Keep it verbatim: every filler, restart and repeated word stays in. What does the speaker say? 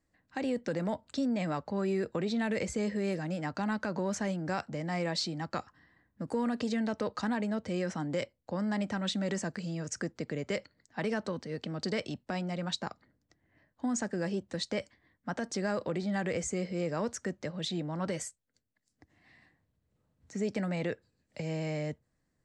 ハリウッドでも近年はこういうオリジナル エスエフ 映画になかなかゴーサインが出ないらしい中、向こうの基準だとかなりの低予算でこんなに楽しめる作品を作ってくれてありがとうという気持ちでいっぱいになりました。本作がヒットしてまた違うオリジナル エスエフ 映画を作ってほしいものです。続いてのメール、えー、